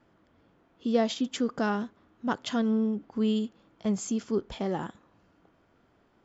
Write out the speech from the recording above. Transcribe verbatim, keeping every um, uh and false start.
Hiyashi Chuka Makchang Gui and Seafood Paella